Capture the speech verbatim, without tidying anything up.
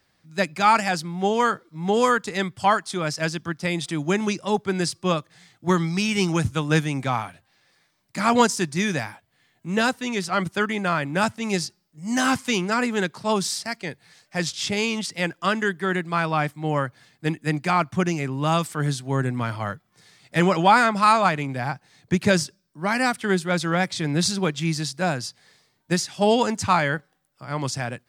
that God has more, more to impart to us as it pertains to when we open this book, we're meeting with the living God. God wants to do that. Nothing is, I'm thirty-nine, nothing is, nothing, not even a close second, has changed and undergirded my life more than, than God putting a love for his word in my heart. And what, why I'm highlighting that, because right after his resurrection, this is what Jesus does. This whole entire, I almost had it,